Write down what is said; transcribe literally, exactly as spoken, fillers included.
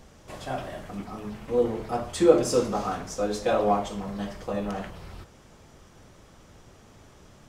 Watch out, man. I'm, I'm a little, I'm two episodes behind, so I just gotta watch them on the next plane ride.